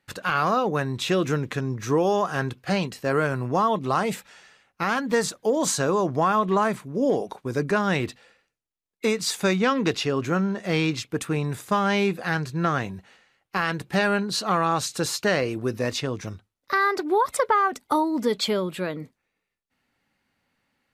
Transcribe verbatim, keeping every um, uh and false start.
hour when children can draw and paint their own wildlife, and there's also a wildlife walk with a guide. It's for younger children aged between five and nine, and parents are asked to stay with their children. And what about older children?